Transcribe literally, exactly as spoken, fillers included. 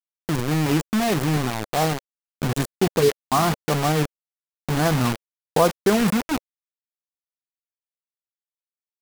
Isso não é vinho não, tá? Desculpa aí a marca, mas não é não. Pode ser um vinho